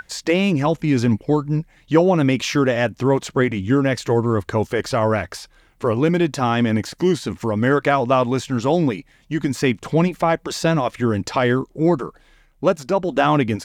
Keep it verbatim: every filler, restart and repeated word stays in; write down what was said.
Staying healthy is important. You'll want to make sure to add throat spray to your next order of Cofix R X. For a limited time and exclusive for America Out Loud listeners only, you can save twenty-five percent off your entire order. Let's double down against